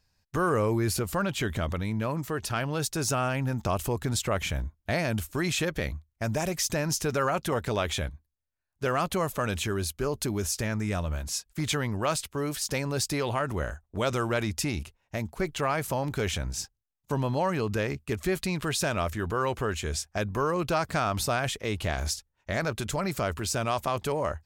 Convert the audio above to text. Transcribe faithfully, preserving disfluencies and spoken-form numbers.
Burrow is a furniture company known for timeless design and thoughtful construction, and free shipping, and that extends to their outdoor collection. Their outdoor furniture is built to withstand the elements, featuring rust-proof stainless steel hardware, weather-ready teak, and quick-dry foam cushions. For Memorial Day, get fifteen percent off your Burrow purchase at burrow dot com slash A cast, and up to twenty-five percent off outdoor.